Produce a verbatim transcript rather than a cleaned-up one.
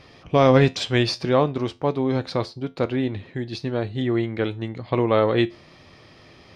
Laevaehitusmeistri Andrus Padu üheksa-aastane tütar Riin hüüdis nime Hiiu Ingel ning halulaeva ehit-